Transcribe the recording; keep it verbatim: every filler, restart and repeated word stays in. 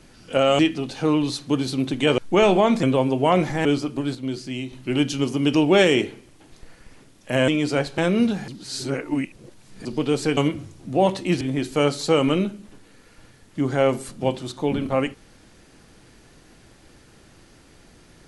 Uh, that holds Buddhism together? Well, one thing on the one hand is that Buddhism is the religion of the middle way. And the thing is, I spend, so we, the Buddha said, um, what is in his first sermon? You have what was called in Pali